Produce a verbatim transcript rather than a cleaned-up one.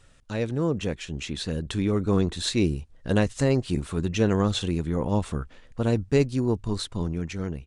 "I have no objection," she said, "to your going to sea, and I thank you for the generosity of your offer, but I beg you will postpone your journey.